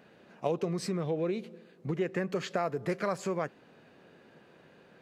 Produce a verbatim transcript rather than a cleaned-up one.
A o tom musíme hovoriť. Bude tento štát deklasovať